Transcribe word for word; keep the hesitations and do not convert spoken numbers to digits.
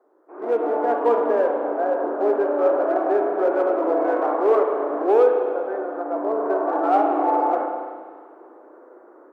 E o que acontece, né? Depois desse, desse programa do governador, hoje também nós acabamos de terminar